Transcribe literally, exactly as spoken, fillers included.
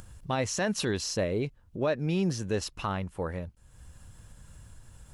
My sensors say, what means this pine for him?